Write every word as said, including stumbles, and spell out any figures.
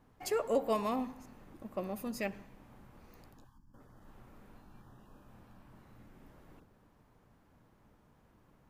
hecho o cómo, o cómo funciona?